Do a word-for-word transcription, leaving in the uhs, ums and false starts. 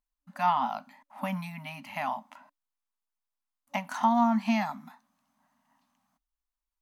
God when you need help, and call on Him.